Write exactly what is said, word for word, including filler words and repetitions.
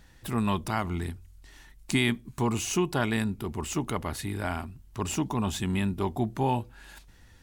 notable que por su talento, por su capacidad, por su conocimiento ocupó